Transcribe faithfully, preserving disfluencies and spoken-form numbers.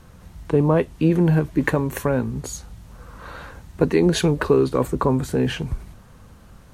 They might even have become friends. But the Englishman closed off the conversation.